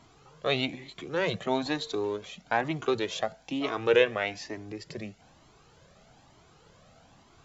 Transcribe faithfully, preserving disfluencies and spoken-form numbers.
Oh, he now he closest to Arvin close to Shakti, Amaran, Mycen, these three.